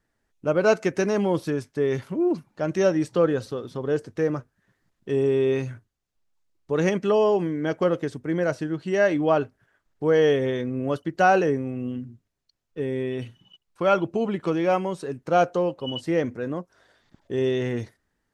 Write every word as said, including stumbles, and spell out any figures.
La verdad que tenemos este, uh, cantidad de historias so- sobre este tema. Eh, por ejemplo, me acuerdo que su primera cirugía igual fue en un hospital, en, eh, fue algo público, digamos, el trato como siempre, ¿no? Eh,